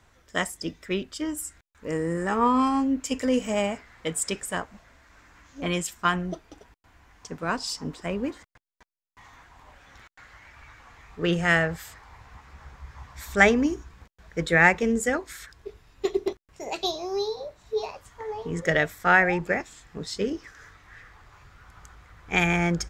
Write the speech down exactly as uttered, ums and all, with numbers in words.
plastic creatures with long tickly hair that sticks up and is fun to brush and play with. We have Flamey, the dragon's elf. He's got a fiery breath, or she. And